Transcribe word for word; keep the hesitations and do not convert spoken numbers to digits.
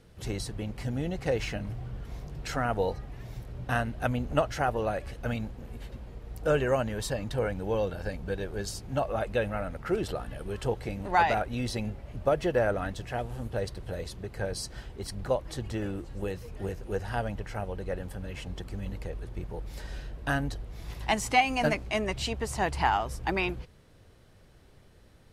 have been communication, travel, and I mean not travel like I mean earlier on you were saying touring the world, I think, but it was not like going around on a cruise liner. We're talking right. about using budget airline to travel from place to place because it's got to do with, with, with having to travel to get information, to communicate with people. And and staying in and the in the cheapest hotels. I mean